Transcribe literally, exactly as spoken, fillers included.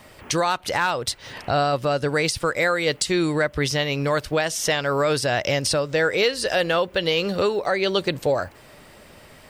dropped out of uh, the race for Area two representing Northwest Santa Rosa. And so there is an opening. Who are you looking for?